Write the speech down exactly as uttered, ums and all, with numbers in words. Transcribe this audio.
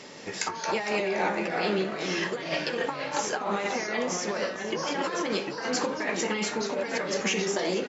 Yeah, yeah, yeah, I get what you mean. Like, in the past, uh, my parents were, in the past when you, in school prep, secondary school, school prep, was pushing to study,